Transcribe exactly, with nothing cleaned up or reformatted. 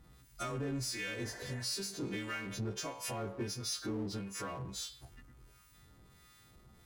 Audencia is consistently ranked in the top five business schools in France.